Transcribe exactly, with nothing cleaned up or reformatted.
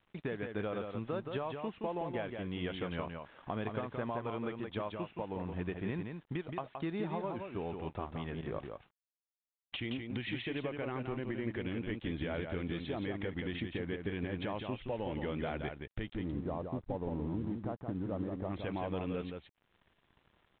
devletleri arasında casus balon gerginliği yaşanıyor. Amerikan semalarındaki casus balonun hedefinin bir askeri hava üssü olduğu tahmin ediliyor. Çin, Dışişleri Bakanı Antony Blinken'ın Pekin ziyareti öncesi Amerika Birleşik Devletleri'ne casus balon gönderdi. Pekin casus balonunun birkaç gündür Amerikan semalarında